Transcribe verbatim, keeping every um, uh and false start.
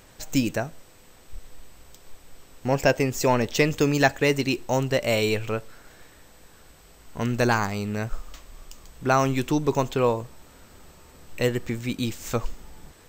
partita. Molta attenzione, centomila crediti on the air, on the line. Bla on YouTube contro R P V If.